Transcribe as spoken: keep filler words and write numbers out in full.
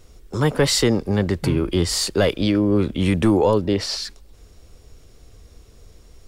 My question another to you is like you you do all this